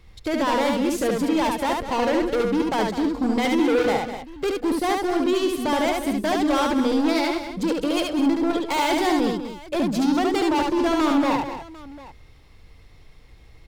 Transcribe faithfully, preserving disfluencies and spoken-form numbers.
ते दाढ़ै गी सर्जरी आस्तै फौरन ए बी पॉजिटिव खूनै दी लोड़ ऐ ते कुसै कोल बी इस बारै सिद्धा जवाब नेईं ऐ जे एह् उं'दे कोल है जां नेईं। एह् जीवन ते मौती दा मामला ऐ।